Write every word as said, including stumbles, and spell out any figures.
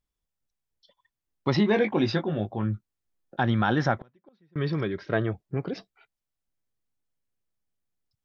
Pues sí, ver el Coliseo como con animales acuáticos sí se me hizo medio extraño, ¿no crees?